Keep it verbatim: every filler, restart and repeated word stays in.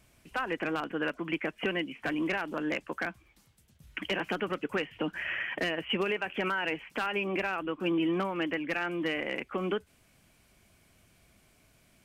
tale tra l'altro della pubblicazione di Stalingrado all'epoca era stato proprio questo, eh, si voleva chiamare Stalingrado, quindi il nome del grande condottore